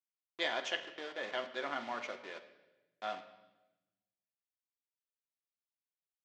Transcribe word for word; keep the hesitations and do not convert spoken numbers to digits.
Yeah, I checked it the other day. Haven't- They don't have March up yet. Um,